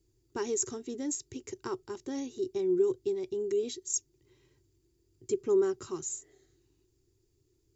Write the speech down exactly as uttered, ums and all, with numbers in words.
but his confidence picked up after he enrolled in an English diploma course.